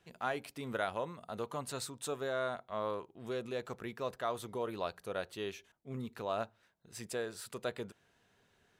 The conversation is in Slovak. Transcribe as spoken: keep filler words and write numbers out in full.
aj k tým vrahom a dokonca sudcovia uh, uviedli ako príklad kauzu Gorila, ktorá tiež unikla. Sice sú to také